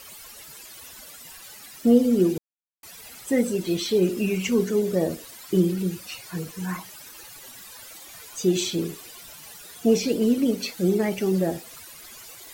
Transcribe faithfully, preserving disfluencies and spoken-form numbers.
你以为自己只是宇宙中的一粒尘埃，其实你是一粒尘埃中的